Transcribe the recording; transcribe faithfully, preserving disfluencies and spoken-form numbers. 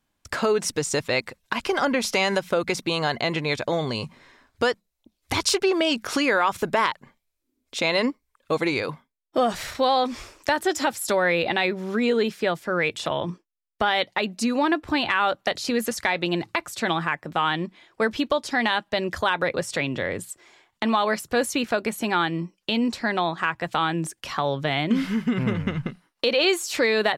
code-specific, I can understand the focus being on engineers only, but that should be made clear off the bat. Shannon, over to you. Ugh, well, that's a tough story, and I really feel for Rachel. But I do want to point out that she was describing an external hackathon where people turn up and collaborate with strangers. And while we're supposed to be focusing on internal hackathons, Kelvin, mm. it is true that